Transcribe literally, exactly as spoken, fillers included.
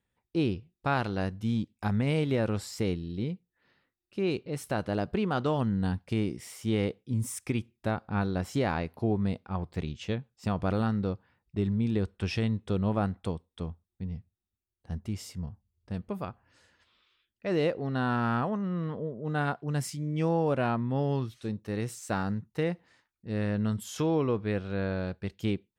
e parla di Amelia Rosselli, che è stata la prima donna che si è iscritta alla SIAE come autrice. Stiamo parlando del milleottocentonovantotto, quindi tantissimo tempo fa, ed è una, un, una, una signora molto interessante, eh, non solo per, perché